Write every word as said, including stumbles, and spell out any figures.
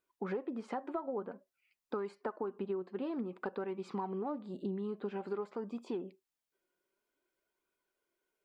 уже пятьдесят два года. То есть такой период времени, в который весьма многие имеют уже взрослых детей.